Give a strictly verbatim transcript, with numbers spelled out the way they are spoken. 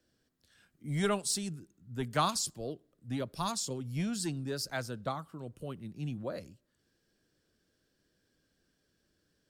You don't see the gospel, the apostle, using this as a doctrinal point in any way.